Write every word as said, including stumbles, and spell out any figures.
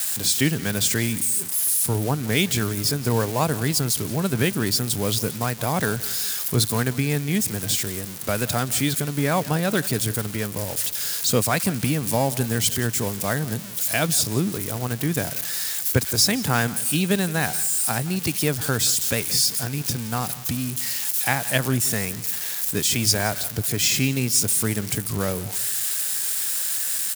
the student ministry for one major reason. There were a lot of reasons, but one of the big reasons was that my daughter was going to be in youth ministry, and by the time she's going to be out, my other kids are going to be involved. So if I can be involved in their spiritual environment, absolutely, I want to do that. But at the same time, even in that, I need to give her space. I need to not be at everything that she's at, because she needs the freedom to grow.